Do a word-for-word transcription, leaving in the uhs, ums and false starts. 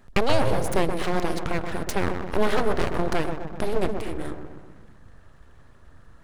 I knew he was staying at Halliday's private hotel, and I hung about all day, but he never came out.